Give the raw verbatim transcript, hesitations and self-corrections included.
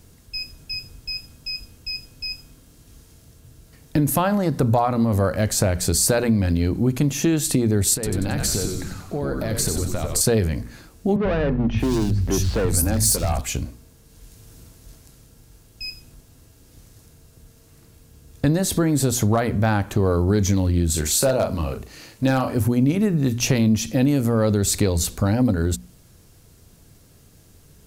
And finally, at the bottom of our X-axis setting menu, we can choose to either save and exit or exit without saving. We'll go ahead and choose the save and exit option. And this brings us right back to our original user setup mode. Now, if we needed to change any of our other skills parameters,